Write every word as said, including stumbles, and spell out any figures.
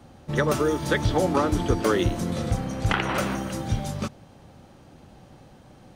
Killebrew six home runs to three.